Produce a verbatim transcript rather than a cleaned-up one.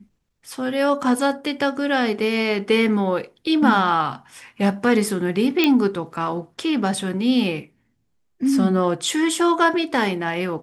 それを飾ってたぐらいで、でもうん。今、やっぱりそのリビングとか大きい場所に、そうん。の抽象画みたいな絵を